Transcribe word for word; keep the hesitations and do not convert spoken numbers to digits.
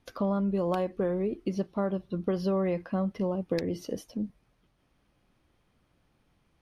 The Columbia Library is a part of the Brazoria County Library System.